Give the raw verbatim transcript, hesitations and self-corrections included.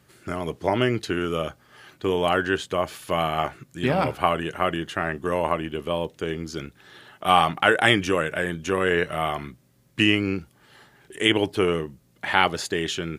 you know, the plumbing to the to the larger stuff. Uh, you yeah. know, of how do you how do you try and grow? How do you develop things? And um, I, I enjoy it. I enjoy um, being able to have a station